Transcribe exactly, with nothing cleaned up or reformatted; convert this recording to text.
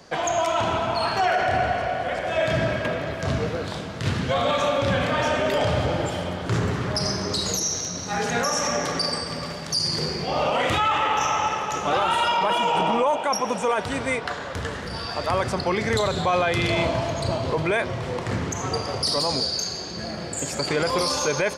Υπάρχει μπλοκ από τον Τζολακίδη. Άλλαξαν πολύ γρήγορα την μπάλα οι Κομπλέ. Οικονόμου έχει σταθεί ελεύθερος σε δεύτερο.